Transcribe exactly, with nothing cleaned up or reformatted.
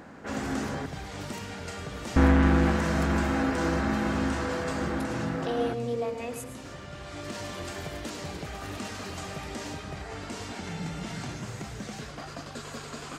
Eh, milanesa.